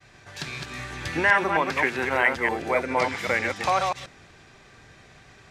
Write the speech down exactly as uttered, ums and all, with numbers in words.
Now the monitor is at an angle where the microphone is partially